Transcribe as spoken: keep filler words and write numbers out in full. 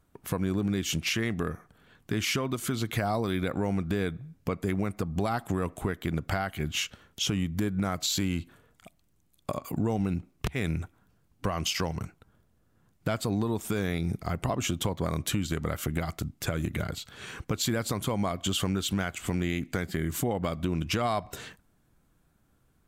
from the Elimination Chamber, they showed the physicality that Roman did, but they went to black real quick in the package, so you did not see uh, Roman pin Braun Strowman. That's a little thing I probably should have talked about on Tuesday, but I forgot to tell you guys. But see, that's what I'm talking about just from this match from the nineteen eighty-four, about doing the job.